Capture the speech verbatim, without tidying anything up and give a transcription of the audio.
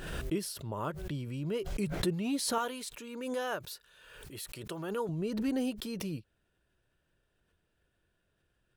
इस smart TV में इतनी सारी स्ट्रीमिंग ऐप्स, इसकी तो मैंने उम्मीद भी नहीं की थी।